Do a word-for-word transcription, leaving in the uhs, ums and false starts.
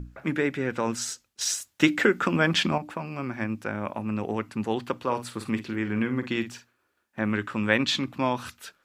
My Baby hat als Sticker-Convention angefangen. Wir haben äh, an einem Ort am Voltaplatz, was es mittlerweile nicht mehr gibt, haben wir eine Convention gemacht.